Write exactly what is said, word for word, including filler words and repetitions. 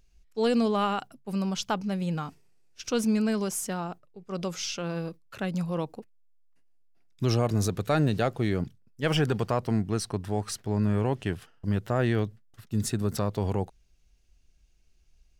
вплинула повномасштабна війна. Що змінилося упродовж крайнього року? Дуже гарне запитання, дякую. Я вже є депутатом близько двох з половиною років. Пам'ятаю, в кінці двадцятого року